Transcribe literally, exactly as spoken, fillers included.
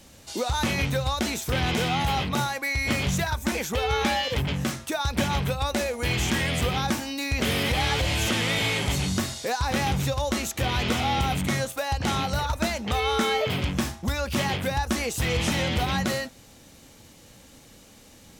Riding on this friend of my being, selfish ride. Come, come, go, the rich streams rising in the alley streams. I have sold this kind of skills, but I love it mine. We'll can't grab decision by the